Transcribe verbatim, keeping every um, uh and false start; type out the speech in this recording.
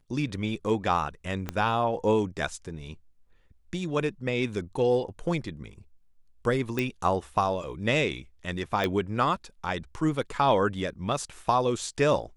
Lead me, O God, and thou, O destiny. Be what it may, the goal appointed me. Bravely I'll follow, nay, and if I would not, I'd prove a coward, yet must follow still.